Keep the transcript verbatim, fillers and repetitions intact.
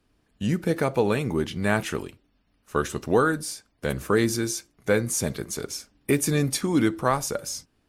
You pick up a language naturally, first with words, then phrases, then sentences. It's an intuitive process.